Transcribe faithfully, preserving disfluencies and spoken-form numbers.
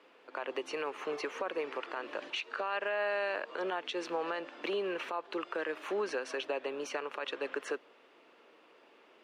care dețin o funcție foarte importantă și care în acest moment, prin faptul că refuză să-și dea demisia, nu face decât să